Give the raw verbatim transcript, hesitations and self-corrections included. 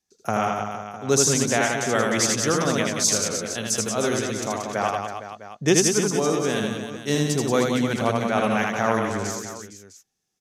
uh, listening back to our recent journaling episode and some others that you talked about, this has been woven into what you've been talking about on Mac Power Users